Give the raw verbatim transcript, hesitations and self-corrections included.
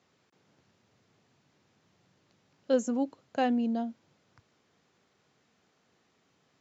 звук камина